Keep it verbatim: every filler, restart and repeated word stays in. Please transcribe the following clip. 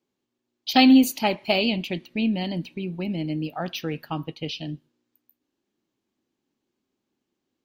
Chinese Taipei entered three men and three women in the archery competition.